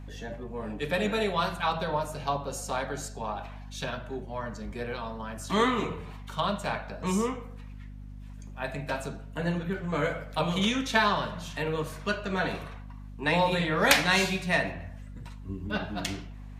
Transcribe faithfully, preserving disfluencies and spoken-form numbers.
Shampoo horns. If anybody wants out there wants to help us cyber squat shampoo horns and get it online streaming, mm. contact us. Mm-hmm. I think that's a and then we could promote it. A we'll, huge challenge. And we'll split the money. ninety, well, you're rich. ninety ten.